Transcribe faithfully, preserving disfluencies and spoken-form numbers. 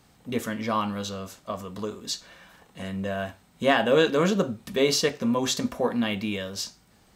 different genres of, of the blues. And uh, yeah, those, those are the basic, the most important ideas